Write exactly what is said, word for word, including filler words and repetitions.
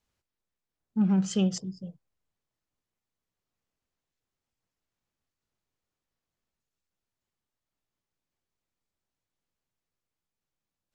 Uhum, sim, sim, sim.